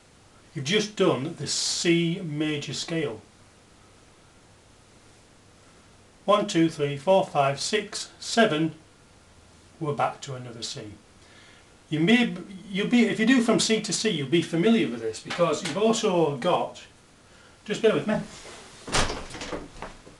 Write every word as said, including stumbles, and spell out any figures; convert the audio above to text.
You've just done the C major scale. One, two, three, four, five, six, seven, we're back to another C. You may, you'll be, if you do from C to C, you'll be familiar with this because you've also got, just bear with me,